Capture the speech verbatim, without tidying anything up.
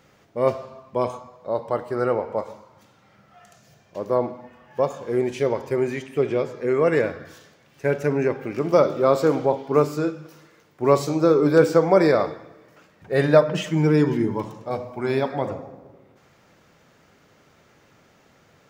Ah bak, alt parkelere bak bak. Adam bak, evin içine bak, temizlik tutacağız. Ev var ya, tertemiz yaptıracağım da Yasemin bak, burası burasını da ödersem var ya elli altmış bin lirayı buluyor bak. Ah, buraya yapmadım.